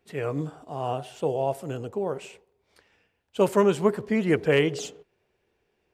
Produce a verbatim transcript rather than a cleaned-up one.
Tim uh, so often in the course. So from his Wikipedia page,